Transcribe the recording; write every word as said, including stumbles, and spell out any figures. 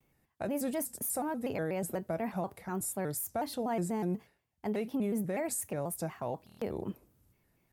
These are just some of the areas that BetterHelp counselors specialize in, and they can use their skills to help you.